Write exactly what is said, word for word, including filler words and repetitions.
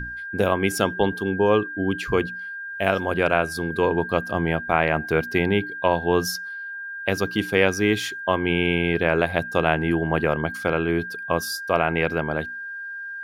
de a mi szempontunkból úgy, hogy elmagyarázzunk dolgokat, ami a pályán történik, ahhoz ez a kifejezés, amire lehet találni jó magyar megfelelőt, az talán érdemel egy